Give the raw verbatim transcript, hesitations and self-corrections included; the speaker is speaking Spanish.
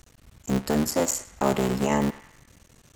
Entonces Aureliano